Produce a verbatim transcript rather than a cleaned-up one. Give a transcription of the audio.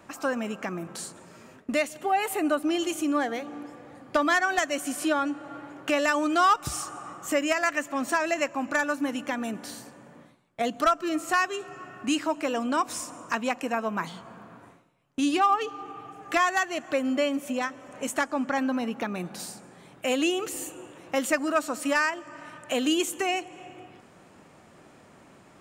gasto de medicamentos. Después, en dos mil diecinueve, tomaron la decisión que la UNOPS sería la responsable de comprar los medicamentos. El propio INSABI dijo que la UNOPS había quedado mal. Y hoy, cada dependencia está comprando medicamentos. El I M S S, el Seguro Social, el ISSSTE,